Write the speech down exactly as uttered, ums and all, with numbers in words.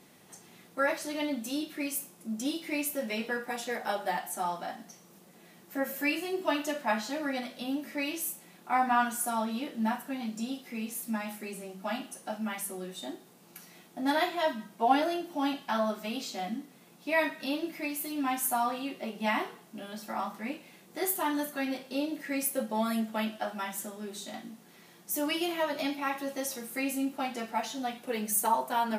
We're actually going to decrease, decrease the vapor pressure of that solvent. For freezing point of pressure, we're going to increase our amount of solute, and that's going to decrease my freezing point of my solution. And then I have boiling point elevation. Here I'm increasing my solute again, notice for all three. This time that's going to increase the boiling point of my solution. So we can have an impact with this for freezing point depression, like putting salt on the